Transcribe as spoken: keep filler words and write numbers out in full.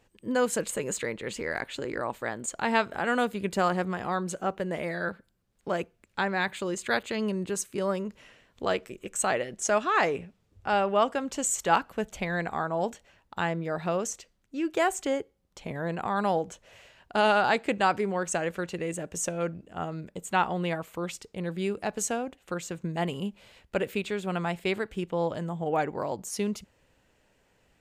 no such thing as strangers here. Actually, you're all friends. I have, I don't know if you can tell, I have my arms up in the air. Like I'm actually stretching and just feeling like excited. So hi, uh, welcome to Stuck with Taryn Arnold. I'm your host. You guessed it, Taryn Arnold. Uh, I could not be more excited for today's episode. Um, it's not only our first interview episode, first of many, but it features one of my favorite people in the whole wide world. Soon to